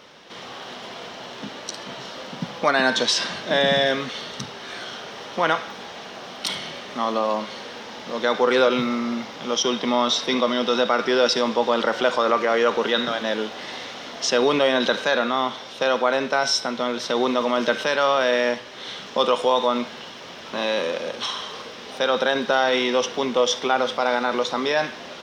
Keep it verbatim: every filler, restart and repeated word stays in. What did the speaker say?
Buenas noches. Eh, bueno, no, lo, lo que ha ocurrido en, en los últimos cinco minutos de partido ha sido un poco el reflejo de lo que ha ido ocurriendo en el segundo y en el tercero, ¿no? cero cuarenta, tanto en el segundo como en el tercero. Eh, otro juego con eh, cero treinta y dos puntos claros para ganarlos también.